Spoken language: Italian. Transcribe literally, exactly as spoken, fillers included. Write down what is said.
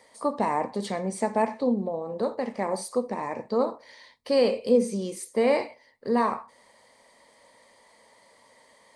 Scoperto, cioè mi si è aperto un mondo perché ho scoperto che esiste la